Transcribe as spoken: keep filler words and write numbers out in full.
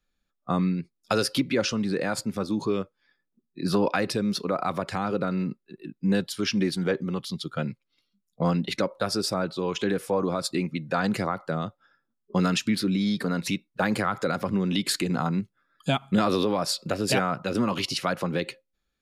Ähm, also es gibt ja schon diese ersten Versuche, so Items oder Avatare dann ne, zwischen diesen Welten benutzen zu können. Und ich glaube, das ist halt so, stell dir vor, du hast irgendwie deinen Charakter und dann spielst du League und dann zieht dein Charakter einfach nur einen League-Skin an. Ja. Ne, also sowas. Das ist ja. ja, da sind wir noch richtig weit von weg.